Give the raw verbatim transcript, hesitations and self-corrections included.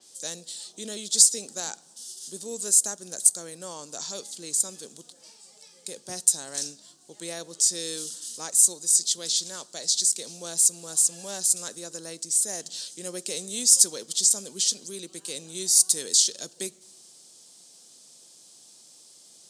And, you know, you just think that with all the stabbing that's going on, that hopefully something would get better and we'll be able to, like, sort this situation out. But it's just getting worse and worse and worse. And like the other lady said, you know, we're getting used to it, which is something we shouldn't really be getting used to. It's a big